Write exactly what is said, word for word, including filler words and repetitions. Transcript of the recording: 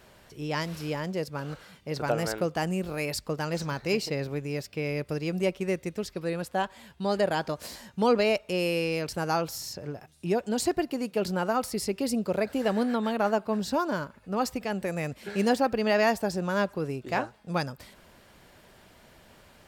I anys i anys es van, es van escoltant i reescoltant les mateixes. Vull dir, és que podríem dir aquí de títols que podríem estar molt de rato. Molt bé, eh, els Nadals... Jo no sé per què dic els Nadals, si sé que és incorrecte i damunt no m'agrada com sona. No ho estic entenent. I no és la primera vegada esta setmana que ho dic, eh? Ja. Bueno,